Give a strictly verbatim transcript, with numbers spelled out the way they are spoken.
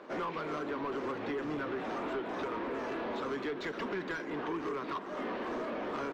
Normalement, je vois terminer avec ce, ça veut dire que tout le temps, il pose de la table.